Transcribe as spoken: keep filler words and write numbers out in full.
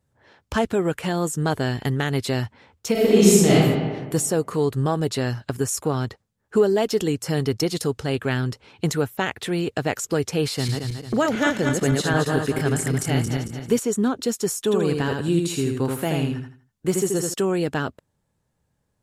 Piper Raquel's mother and manager, Tiffany Smith, the so-called momager of the squad, who allegedly turned a digital playground into a factory of exploitation. What happens when your childhood becomes content? This is not just a story about YouTube or fame. This is a story about